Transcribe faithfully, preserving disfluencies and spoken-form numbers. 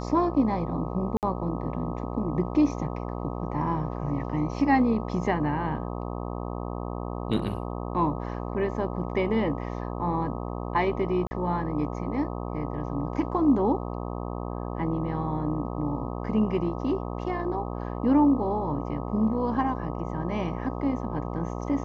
수학이나 이런 공부학원들은 조금 늦게 시작해, 그거보다. 그럼 약간 시간이 비잖아. 응, 응. 어, 그래서 그때는, 어, 아이들이 좋아하는 예체능, 예를 들어서 뭐 태권도, 아니면 뭐 그림 그리기, 피아노, 요런 거 이제 공부하러 가기 전에 학교에서 받았던 스트레스